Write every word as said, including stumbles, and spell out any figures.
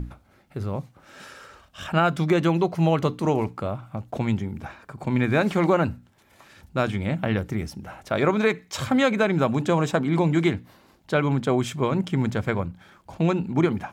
해서 하나 두 개 정도 구멍을 더 뚫어볼까 고민 중입니다. 그 고민에 대한 결과는 나중에 알려드리겠습니다. 자, 여러분들의 참여 기다립니다. 문자번호 샵 일공육일, 짧은 문자 오십 원, 긴 문자 백 원, 콩은 무료입니다.